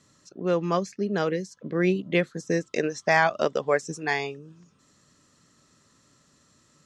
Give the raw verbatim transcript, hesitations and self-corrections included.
will mostly notice breed differences in the style of the horse's name.